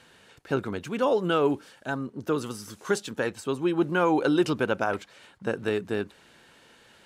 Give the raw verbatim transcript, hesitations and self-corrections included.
pilgrimage. We'd all know, um, those of us with Christian faith, I suppose, we would know a little bit about the the, the